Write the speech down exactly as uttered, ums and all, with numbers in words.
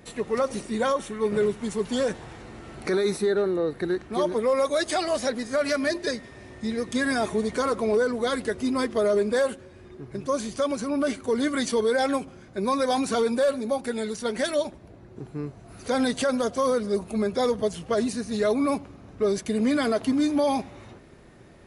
Chocolates tirados donde los pisoteé. ¿Qué le hicieron los...? ¿Qué le, no, pues lo, luego échalos arbitrariamente y lo quieren adjudicar a como dé lugar y que aquí no hay para vender. Entonces estamos en un México libre y soberano. ¿En dónde vamos a vender? Ni modo que en el extranjero. Uh-huh. Están echando a todo el documentado para sus países y a uno lo discriminan aquí mismo.